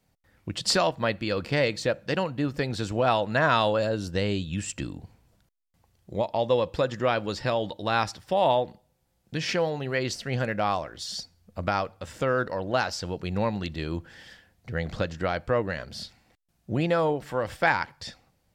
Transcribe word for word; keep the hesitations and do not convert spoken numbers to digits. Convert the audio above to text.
which itself might be okay, except they don't do things as well now as they used to. Well, although a pledge drive was held last fall, this show only raised three hundred dollars, about a third or less of what we normally do during pledge drive programs. We know for a fact